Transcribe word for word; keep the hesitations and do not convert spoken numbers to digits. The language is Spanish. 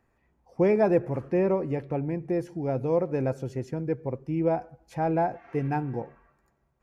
Juega de portero y actualmente es jugador de la Asociación Deportiva Chala Tenango.